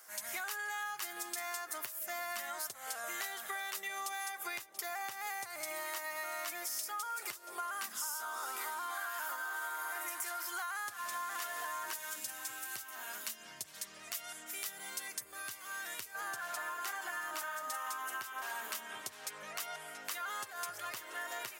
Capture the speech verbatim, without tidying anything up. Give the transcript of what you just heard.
Your love, it never fails. It's brand new every day. A song in my heart. Angels lie. You make my heart go. La la la la. Your love's like a melody.